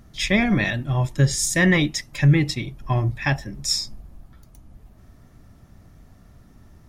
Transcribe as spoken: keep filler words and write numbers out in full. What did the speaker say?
Chairman of the Senate Committee on Patents.